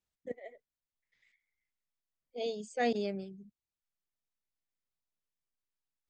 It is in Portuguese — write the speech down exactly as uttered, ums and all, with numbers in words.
É isso aí, amigo.